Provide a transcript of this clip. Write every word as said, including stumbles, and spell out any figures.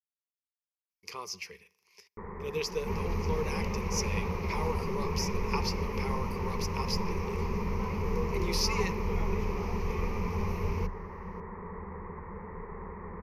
concentrated. You know, there's the, the old Lord Acton saying, power corrupts, and absolute power corrupts absolutely. And you see it